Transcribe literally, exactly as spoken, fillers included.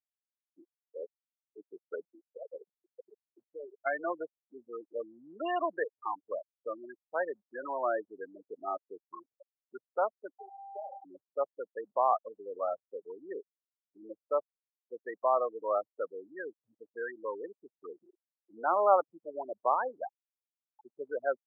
I know this is a, a little bit complex, so I'm going to try to generalize it and make it not so complex. The stuff that they bought, and the stuff that they bought over the last several years, and the stuff that they bought over the last several years has a very low interest rate. And not a lot of people want to buy that because it has